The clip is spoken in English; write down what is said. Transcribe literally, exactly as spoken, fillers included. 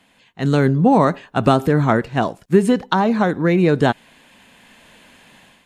and learn more about their heart health. Visit i heart radio dot com.